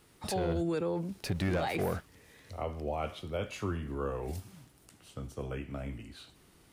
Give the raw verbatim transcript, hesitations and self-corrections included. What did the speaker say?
whole to, little to do that life. for. I've watched that tree grow since the late nineties.